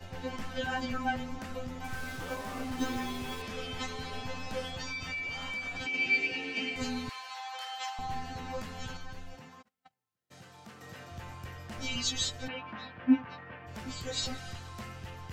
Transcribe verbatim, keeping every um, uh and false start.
Jesus spreekt met bevrissen.